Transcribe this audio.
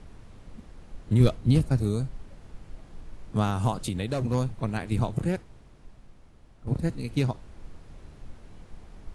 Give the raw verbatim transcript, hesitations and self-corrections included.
nhựa nhiếc các thứ ấy. Và họ chỉ lấy đồng thôi, còn lại thì họ vứt hết, vứt hết những cái kia họ